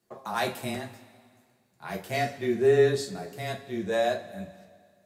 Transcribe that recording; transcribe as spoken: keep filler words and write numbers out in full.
I can't. I can't do this and I can't do that. And